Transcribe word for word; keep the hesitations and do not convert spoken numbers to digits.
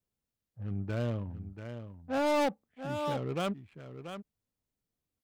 and down and down. Help! She Help! shouted. I'm. She shouted. I'm.